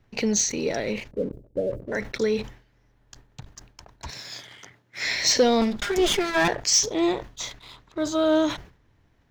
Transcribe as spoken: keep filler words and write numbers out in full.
You can see I didn't spell it correctly. So I'm pretty sure that's it for the